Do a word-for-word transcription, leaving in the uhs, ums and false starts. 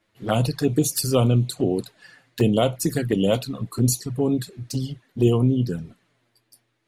Leitete bis zu seinem Tod den Leipziger Gelehrten- und Künstlerbund "Die Leoniden".